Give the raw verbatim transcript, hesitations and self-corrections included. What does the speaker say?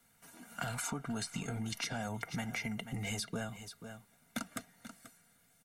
Alfred was the only child mentioned in his will.